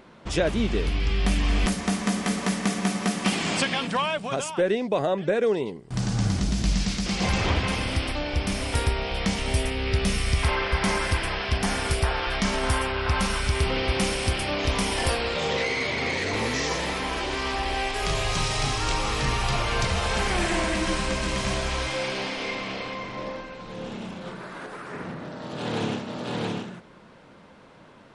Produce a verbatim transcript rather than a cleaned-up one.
جدیده. پس بریم با هم برونیم.